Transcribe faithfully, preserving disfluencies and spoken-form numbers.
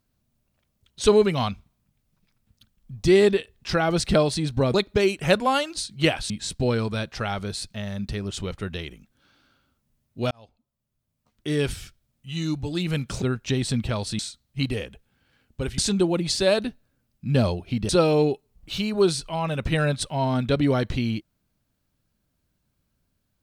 So moving on. Did Travis Kelce's brother clickbait headlines? Yes. Spoil that Travis and Taylor Swift are dating. Well, if you believe in clear Jason Kelce, he did. But if you listen to what he said, no, he didn't. So he was on an appearance on W I P.